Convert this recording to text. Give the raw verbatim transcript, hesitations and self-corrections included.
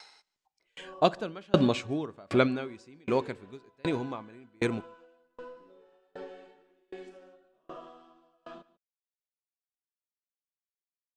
اكتر مشهد مشهور في افلام ناو يسيمي اللي هو كان في الجزء الثاني وهم عمالين بيرموا